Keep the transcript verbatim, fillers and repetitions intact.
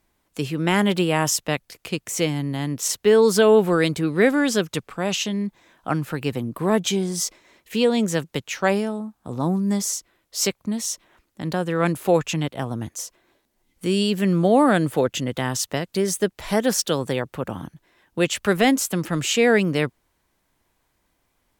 the humanity aspect kicks in and spills over into rivers of depression, unforgiven grudges, feelings of betrayal, aloneness, sickness, and other unfortunate elements. The even more unfortunate aspect is the pedestal they are put on, which prevents them from sharing their